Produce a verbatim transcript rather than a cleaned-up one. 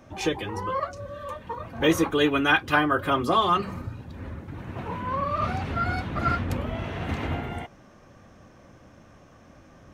chickens, but basically when that timer comes on,